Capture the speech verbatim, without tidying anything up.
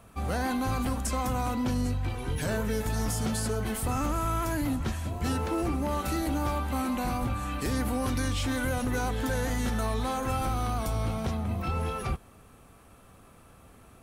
When I looked around me, everything seems to be fine. People walking up and down, even the children were playing all around.